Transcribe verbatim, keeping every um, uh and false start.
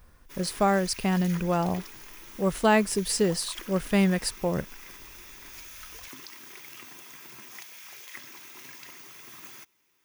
as far as cannon dwell, or flag subsist, or fame export.